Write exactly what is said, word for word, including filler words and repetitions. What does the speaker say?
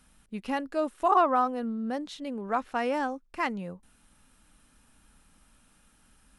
You can't go far wrong in mentioning Raphael, can you?